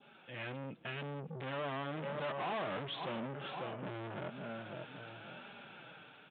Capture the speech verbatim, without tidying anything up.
And and there are there are some some uh,